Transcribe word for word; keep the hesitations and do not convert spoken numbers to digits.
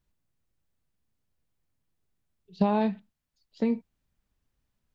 Total. Klingt